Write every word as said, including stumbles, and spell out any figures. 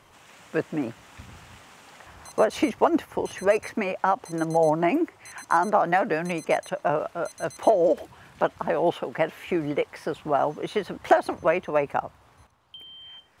with me. Well, she's wonderful. She wakes me up in the morning, and I not only get a, a, a paw, but I also get a few licks as well, which is a pleasant way to wake up.